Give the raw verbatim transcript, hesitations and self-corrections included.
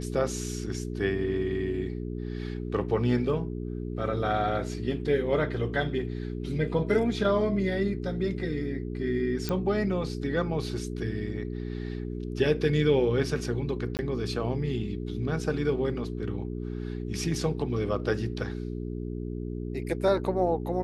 estás este, proponiendo para la siguiente hora que lo cambie. Pues me compré un Xiaomi ahí también que, que son buenos, digamos, este, ya he tenido, es el segundo que tengo de Xiaomi y pues me han salido buenos, pero, y sí, son como de batallita. ¿Y qué tal? ¿Cómo, cómo